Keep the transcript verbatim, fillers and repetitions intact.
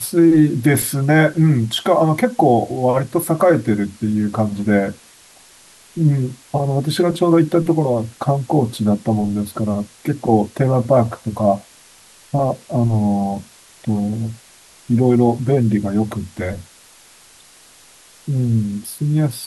安いですね。うん。しか、あの、結構割と栄えてるっていう感じで、うん。あの、私がちょうど行ったところは観光地だったもんですから、結構テーマパークとか、あ、あの、と、いろいろ便利が良くて、うん、住みやす